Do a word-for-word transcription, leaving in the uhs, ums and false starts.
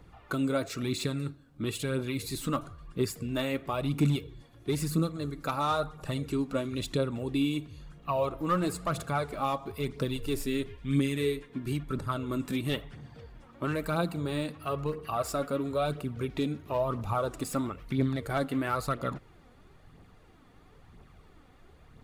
Congratulation mister Rishi Sunak इस नए पारी के लिए। ऋषि सुनक ने भी कहा thank you prime minister Modi, और उन्होंने स्पष्ट कहा कि आप एक तरीके से मेरे भी प्रधानमंत्री हैं। उन्होंने कहा कि मैं अब आशा करूंगा कि ब्रिटेन और भारत के संबंध, पीएम ने कहा कि मैं आशा कर